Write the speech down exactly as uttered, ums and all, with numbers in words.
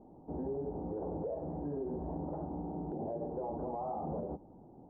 Just that, and don't come out.